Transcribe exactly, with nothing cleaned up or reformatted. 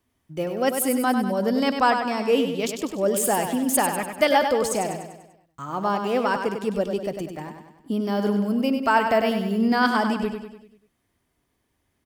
ದೆವ್ವದ್ ಸಿನ್ಮಾದ್ ಮೊದಲ್ನೇ ಪಾರ್ಟ್ನ್ಯಾಗೇ ಎಷ್ಟ್ ಹೊಲ್ಸ ಹಿಂಸಾ ರಕ್ತೆಲ್ಲಾ ತೋರ್ಸ್ಯಾರ, ಆವಾಗೇ ವಾಕರಿಕಿ ಬರ್ಲಿಕತ್ತಿತ್ತ, ಇನ್ ಅದ್ರ ಮುಂದಿನ್ ಪಾರ್ಟರೇ ಇನ್ನಾ ಹಾದಿ ಬಿಟ್.